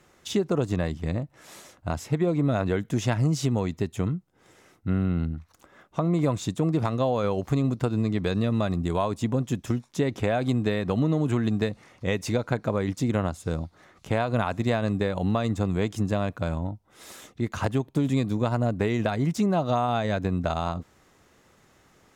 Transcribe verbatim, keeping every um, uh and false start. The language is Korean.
시에 떨어지나 이게. 아, 새벽이면 열두 시, 한 시 뭐 이때쯤. 음. 황미경 씨, 쫑디 반가워요. 오프닝부터 듣는 게 몇 년 만인데. 와우, 이번 주 둘째 개학인데 너무너무 졸린데 애 지각할까봐 일찍 일어났어요. 개학은 아들이 하는데 엄마인 전 왜 긴장할까요? 이게 가족들 중에 누가 하나 내일 나 일찍 나가야 된다.